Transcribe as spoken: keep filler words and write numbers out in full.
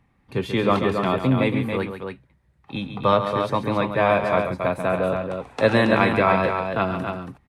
because she was on discount. I think maybe for like, for like eight bucks or something like that. So I could pass that up. And then I got um,